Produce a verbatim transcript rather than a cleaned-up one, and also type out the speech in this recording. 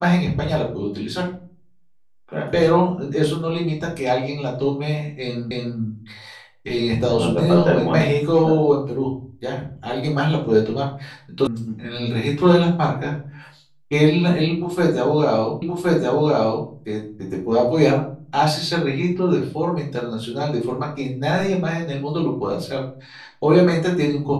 más en España la puede utilizar. claro. Pero eso no limita que alguien la tome en, en- en En Estados otra Unidos parte o del en mundo, México claro. o en Perú. ¿Ya? Alguien más la puede tomar. Entonces, en el registro de las marcas, el, el bufete de abogado, el bufete de abogado que, que te pueda apoyar, hace ese registro de forma internacional, de forma que nadie más en el mundo lo pueda hacer. Obviamente tiene un costo